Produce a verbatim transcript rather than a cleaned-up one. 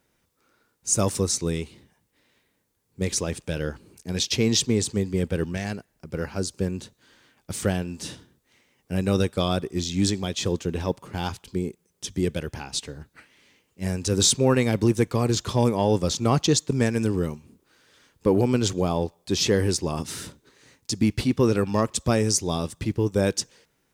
selflessly makes life better. And it's changed me. It's made me a better man, a better husband, a friend. And I know that God is using my children to help craft me to be a better pastor. And uh, this morning, I believe that God is calling all of us, not just the men in the room, but women as well, to share his love, to be people that are marked by his love, people that